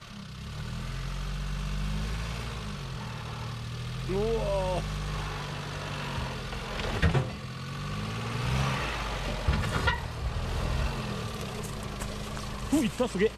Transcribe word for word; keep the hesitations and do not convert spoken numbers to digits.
Whoa.ういったすげえ。